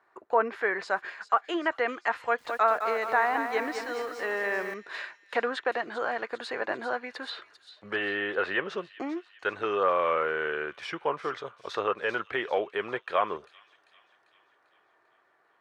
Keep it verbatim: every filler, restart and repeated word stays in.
grundfølelser. Og en af dem er frygt, og øh, der er en hjemmeside. Øh, kan du huske, hvad den hedder, eller kan du se, hvad den hedder, Vitus? Med, altså hjemmesiden? Mm. Den hedder øh, De syv grundfølelser, og så hedder den N L P og emnegrammet.